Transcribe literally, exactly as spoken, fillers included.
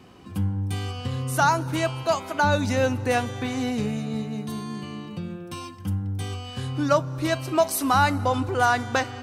sáng phiếp có đau dương tiếng pi lúc phiếp mốc smile bom plan bè